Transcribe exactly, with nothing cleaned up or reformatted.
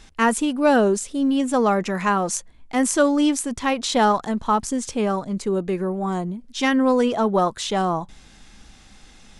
As he grows, he needs a larger house, and so leaves the tight shell and pops his tail into a bigger one, generally a whelk shell.